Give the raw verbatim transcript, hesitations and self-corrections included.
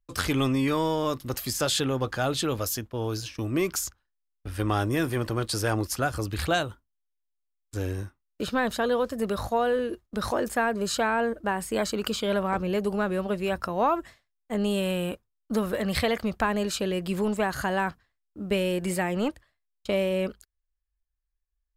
חילוניות בתפיסה שלו, בקהל שלו, ועשית פה איזשהו מיקס, ומעניין, ואם את אומרת שזה היה מוצלח, אז בכלל. זה... תשמע, אפשר לראות את זה בכל, בכל צעד ושעל בעשייה שלי כשיראל אברהמי. לדוגמה, ביום רביעי הקרוב, אני, דוב, אני חלק מפאנל של גיוון והכלה בדיזיינית,